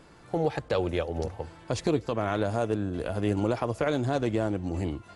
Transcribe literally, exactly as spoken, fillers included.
هم وحتى أولياء أمورهم. أشكرك طبعا على هذا هذه الملاحظة، فعلا هذا جانب مهم.